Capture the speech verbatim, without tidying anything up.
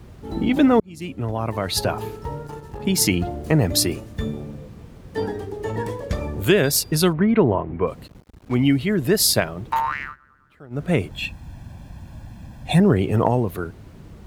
even though he's eaten a lot of our stuff. P C and M C. This is a read-along book. When you hear this sound, turn the page. Henry and Oliver